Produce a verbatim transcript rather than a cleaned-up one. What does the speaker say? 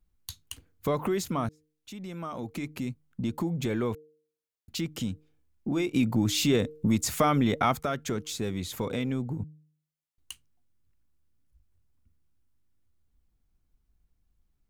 For Christmas, Chidinma Okeke dey cook jollof chicken wey e go share with family after church service for Enugu.